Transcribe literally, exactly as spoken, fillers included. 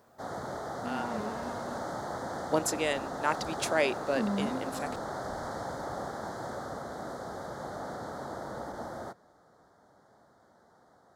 Um, once again, not to be trite, but mm-hmm. in, in fact,